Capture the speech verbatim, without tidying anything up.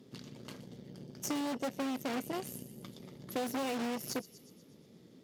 Two different sources. First one I used to